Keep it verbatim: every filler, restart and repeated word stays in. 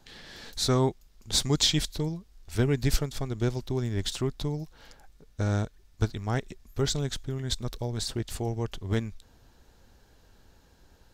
So the smooth shift tool, very different from the bevel tool and the extrude tool, uh, but in my personal experience not always straightforward when